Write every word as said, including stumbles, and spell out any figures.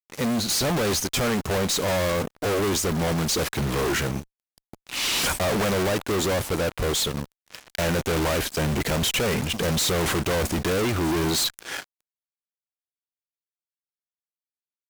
in some ways, the turning points are always the moments of conversion. Uh, when a light goes off for that person, and that their life then becomes changed. And so for Dorothy Day, who is